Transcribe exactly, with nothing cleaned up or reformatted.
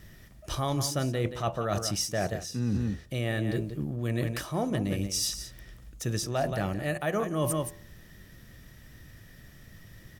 Palm Sunday paparazzi status. Mm-hmm. And when it culminates to this letdown, and I don't know if